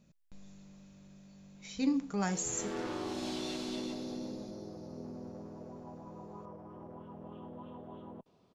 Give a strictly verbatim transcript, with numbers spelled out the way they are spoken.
фильм классик